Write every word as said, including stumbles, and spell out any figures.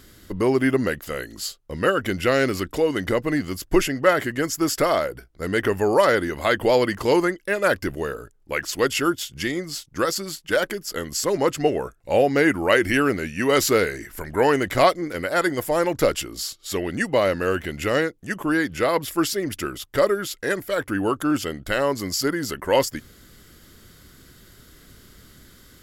Ability to make things. American Giant is a clothing company that's pushing back against this tide. They make a variety of high-quality clothing and activewear, like sweatshirts, jeans, dresses, jackets, and so much more. All made right here in the U S A, from growing the cotton and adding the final touches. So when you buy American Giant, you create jobs for seamsters, cutters, and factory workers in towns and cities across the